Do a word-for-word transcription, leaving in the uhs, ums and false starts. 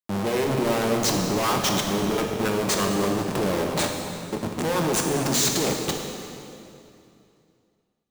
Wave lines and blotches were lit notes on lower bills. The performance was indistinct.